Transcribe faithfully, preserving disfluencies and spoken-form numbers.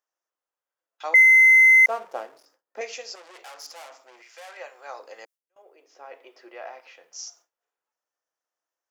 However, sometimes patients and staff may be very unwell and have no insight into their actions.